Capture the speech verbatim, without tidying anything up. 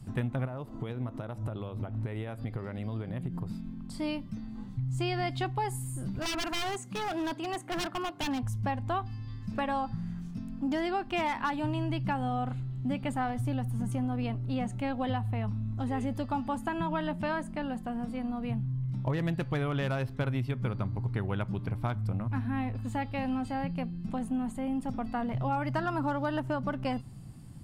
setenta grados puedes matar hasta las bacterias, microorganismos benéficos. Sí, sí, de hecho pues la verdad es que no tienes que ser como tan experto, pero yo digo que hay un indicador de que sabes si lo estás haciendo bien, y es que huela feo. O sea, si tu composta no huele feo, es que lo estás haciendo bien. Obviamente puede oler a desperdicio, pero tampoco que huela putrefacto, ¿no? Ajá, o sea, que no sea de que pues no esté insoportable. O ahorita a lo mejor huele feo porque